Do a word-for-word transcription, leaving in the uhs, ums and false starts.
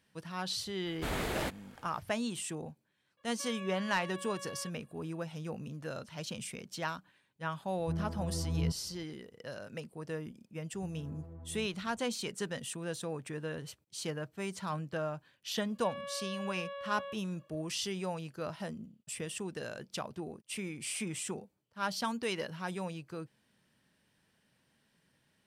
它是一本啊翻译书，但是原来的作者是美国一位很有名的苔藓学家，然后他同时也是呃美国的原住民，所以他在写这本书的时候，我觉得写得非常的生动，是因为他并不是用一个很学术的角度去叙述，他相对的他用一个